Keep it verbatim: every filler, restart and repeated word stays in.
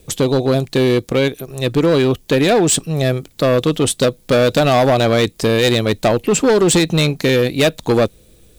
kogu M T Ö büroojuht Terje Aus, ta tutvustab täna avanevaid erinevaid taotlusvoorusid ning jätkuvat